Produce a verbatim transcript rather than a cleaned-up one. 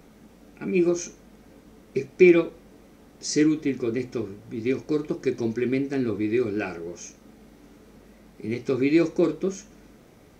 Amigos, espero ser útil con estos videos cortos que complementan los videos largos. En estos videos cortos